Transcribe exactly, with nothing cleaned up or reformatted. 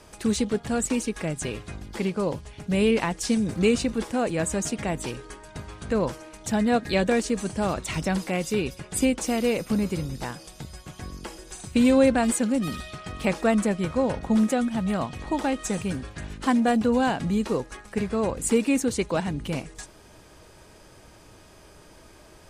두 시부터 세 시까지, 그리고 매일 아침 네 시부터 여섯 시까지, 또 저녁 여덟 시부터 자정까지 세 차례 보내드립니다. 비오에이 방송은 객관적이고 공정하며 포괄적인 한반도와 미국 그리고 세계 소식과 함께